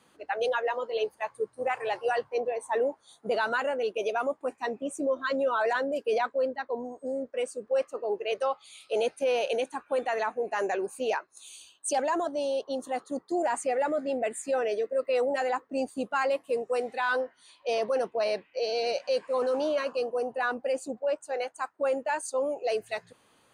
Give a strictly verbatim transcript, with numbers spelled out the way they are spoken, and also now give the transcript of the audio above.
que también hablamos de la infraestructura relativa al centro de salud de Gamarra, del que llevamos pues tantísimos años hablando y que ya cuenta con un presupuesto concreto en, este, en estas cuentas de la Junta de Andalucía. Si hablamos de infraestructura, si hablamos de inversiones, yo creo que una de las principales que encuentran eh, bueno, pues, eh, economía y que encuentran presupuesto en estas cuentas son la infraestructura.